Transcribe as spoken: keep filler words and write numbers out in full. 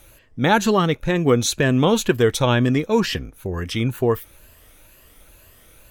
Magellanic penguins spend most of their time in the ocean foraging for